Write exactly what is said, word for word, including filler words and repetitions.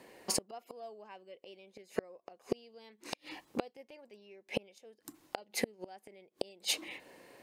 So Buffalo will have a good eight inches for uh, Cleveland. But the thing with the European, it shows up to less than an inch